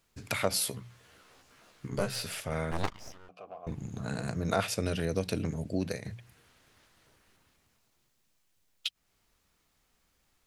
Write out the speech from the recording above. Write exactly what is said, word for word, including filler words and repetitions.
التحسن. بس ف طبعا من احسن الرياضات اللي موجودة يعني.